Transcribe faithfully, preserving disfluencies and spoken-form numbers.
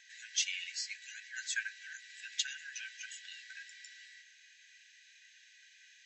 Cilis in collaborazione con Facciano Giorgio Stoker.